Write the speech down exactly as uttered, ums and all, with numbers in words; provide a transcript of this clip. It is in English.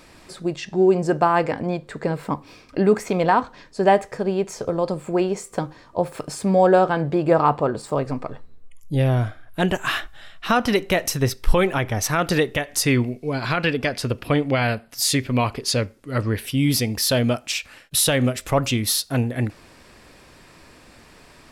which go in the bag need to kind of look similar. So that creates a lot of waste of smaller and bigger apples, for example. Yeah. And how did it get to this point, I guess? How did it get to how did it get to the point where supermarkets are, are refusing so much so much produce and, and